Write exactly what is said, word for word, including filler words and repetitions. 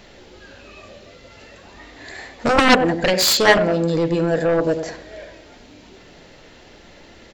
Ладно, прощай, мой нелюбимый робот.